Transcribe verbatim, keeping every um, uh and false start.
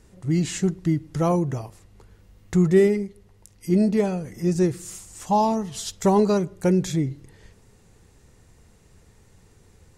we should be proud of. Today, India is a far stronger country